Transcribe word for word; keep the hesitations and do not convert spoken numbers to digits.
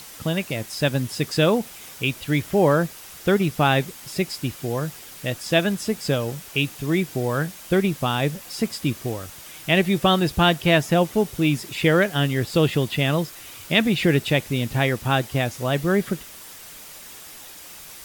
Clinic at seven six zero, eight three four, three five six four. That's seven six zero, eight three four, three five six four. And if you found this podcast helpful, please share it on your social channels and be sure to check the entire podcast library for